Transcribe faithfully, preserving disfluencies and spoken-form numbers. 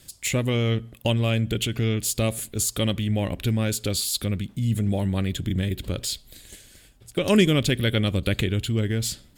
travel, online, digital stuff is going to be more optimized. There's going to be even more money to be made, but it's only going to take like another decade or two, I guess.